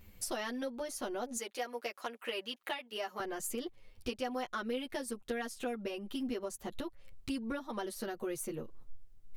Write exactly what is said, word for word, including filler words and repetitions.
ছয়ানব্বৈ চনত যেতিয়া মোক এখন ক্ৰেডিট কাৰ্ড দিয়া হোৱা নাছিল তেতিয়া মই আমেৰিকা যুক্তৰাষ্ট্ৰৰ বেংকিং ব্যৱস্থাটোক তীব্ৰ সমালোচনা কৰিছিলোঁ।